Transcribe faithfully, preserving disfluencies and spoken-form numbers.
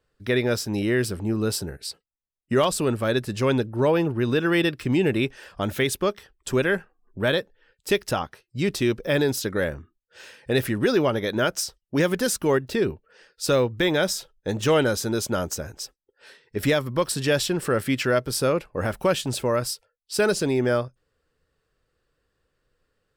getting us in the ears of new listeners. You're also invited to join the growing Reliterated community on Facebook, Twitter, Reddit, TikTok, YouTube, and Instagram. And if you really want to get nuts, we have a Discord too. So Bing us and join us in this nonsense. If you have a book suggestion for a future episode or have questions for us, send us an email